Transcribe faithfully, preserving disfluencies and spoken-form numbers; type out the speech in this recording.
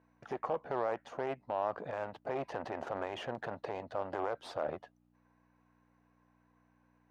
The copyright, trademark, and patent information contained on the website